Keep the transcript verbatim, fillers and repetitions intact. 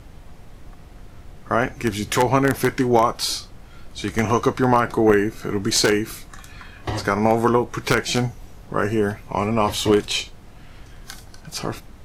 Right, gives you twelve fifty watts, so you can hook up your microwave. It'll be safe. It's got an overload protection right here, on and off switch. That's our